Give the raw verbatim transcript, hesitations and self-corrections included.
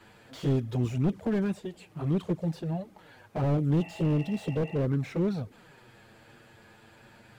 qui est dans une autre problématique, un autre continent, euh, mais qui en même temps se bat pour la même chose.